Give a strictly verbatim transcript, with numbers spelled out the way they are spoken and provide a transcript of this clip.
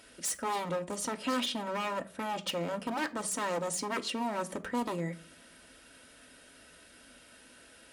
exclaimed of the Circassian walnut furniture, and could not decide as to which room was the prettier.